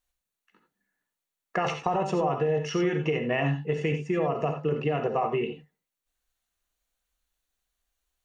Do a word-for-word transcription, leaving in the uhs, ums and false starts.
Gall paratoadau trwy'r genau effeithio ar ddatblygiad y babi.